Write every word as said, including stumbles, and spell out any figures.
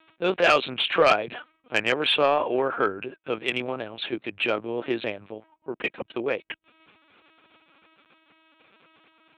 Though thousands tried, I never saw or heard of anyone else who could juggle his anvil or pick up the weight.